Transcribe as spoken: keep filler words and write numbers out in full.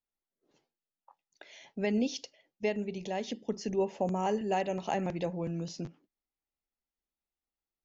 Wenn nicht, werden wir die gleiche Prozedur formal leider noch einmal wiederholen müssen.